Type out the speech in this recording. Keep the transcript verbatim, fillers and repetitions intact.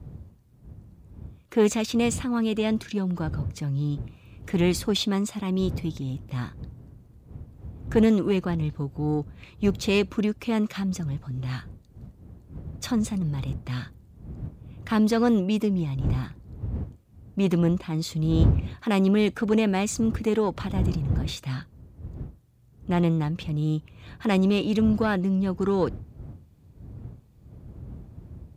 그 자신의 상황에 대한 두려움과 걱정이 그를 소심한 사람이 되게 했다. 그는 외관을 보고 육체의 불유쾌한 감정을 본다. 천사는 말했다. 감정은 믿음이 아니다. 믿음은 단순히 하나님을 그분의 말씀 그대로 받아들이는 것이다. 나는 남편이 하나님의 이름과 능력으로